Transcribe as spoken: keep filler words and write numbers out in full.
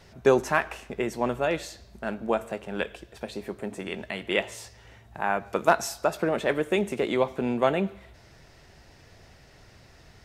Build tack is one of those, and worth taking a look, especially if you're printing in A B S. Uh, but that's, that's pretty much everything to get you up and running.